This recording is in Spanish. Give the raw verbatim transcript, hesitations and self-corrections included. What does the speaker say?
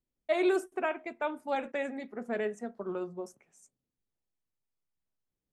E ilustrar qué tan fuerte es mi preferencia por los bosques.